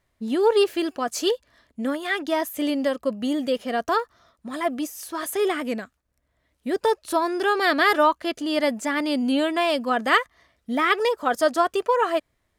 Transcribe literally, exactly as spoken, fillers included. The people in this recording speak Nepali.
यो रिफिलपछि नयाँ ग्यास सिलिन्डरको बिल देखेर त मलाई विश्वासै लागेन। यो त चन्द्रमामा रकेट लिएर जाने निर्णय गर्दा लाग्ने खर्च जति पो रहेछ!